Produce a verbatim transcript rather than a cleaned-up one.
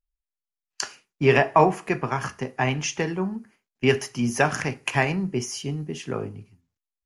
Ihre aufgebrachte Einstellung wird die Sache kein bisschen beschleunigen.